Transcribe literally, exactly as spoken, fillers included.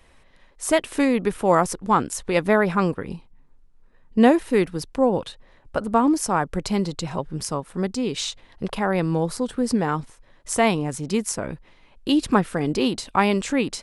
Set food before us at once, we are very hungry. No food was brought, but the Barmecide pretended to help himself from a dish and carry a morsel to his mouth, saying as he did so, "Eat, my friend, eat, I entreat,